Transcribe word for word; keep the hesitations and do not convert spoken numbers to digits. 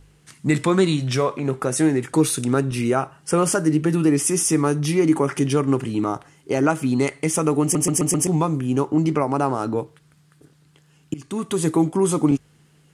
Nel pomeriggio, in occasione del corso di magia, sono state ripetute le stesse magie di qualche giorno prima e alla fine è stato concesso a un bambino un diploma da mago. Il tutto si è concluso con il